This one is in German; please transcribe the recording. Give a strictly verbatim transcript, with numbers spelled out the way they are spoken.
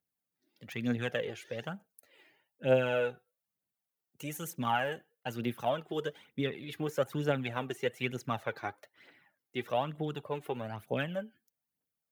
Den Jingle hört er erst später. Äh, dieses Mal also die Frauenquote wir ich muss dazu sagen, wir haben bis jetzt jedes Mal verkackt. Die Frauenquote kommt von meiner Freundin